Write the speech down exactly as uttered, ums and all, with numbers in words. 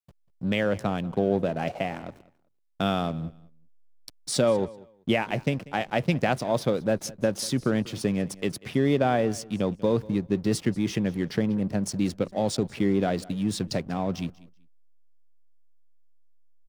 marathon goal that I have. Um, so yeah, I think, I, I think that's also, that's, that's super interesting. It's, it's periodize, you know, both the, the distribution of your training intensities, but also periodize the use of technology.